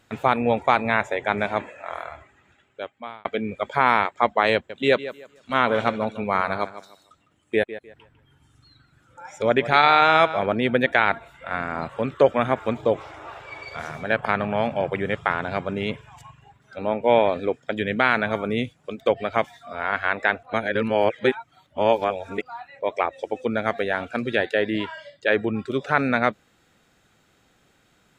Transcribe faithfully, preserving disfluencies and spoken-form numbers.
ฟาดงวงฟาดงาใส่กันนะครับแบบว่าเป็นกับผ้าผ้าใบแบบเรียบมากเลยนะครับน้องธันวานะครับเปียกสวัสดีครับวันนี้บรรยากาศฝนตกนะครับฝนตกไม่ได้พาน้องๆออกไปอยู่ในป่านะครับวันนี้น้องๆก็หลบกันอยู่ในบ้านนะครับวันนี้ฝนตกนะครับอาหารการมาไอเดนมอลไปอ๋อก่อนนี้ก็กราบขอบพระคุณนะครับไปยังท่านผู้ใหญ่ใจดีใจบุญทุกๆท่านนะครับ